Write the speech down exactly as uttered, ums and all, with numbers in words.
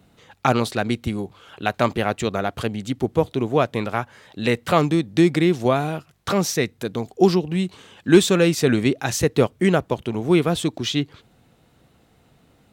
Annonce la météo. La température dans l'après-midi pour Porto-Novo atteindra les trente-deux degrés, voire trente-sept. Donc aujourd'hui, le soleil s'est levé à sept heures une à Porto-Novo et va se coucher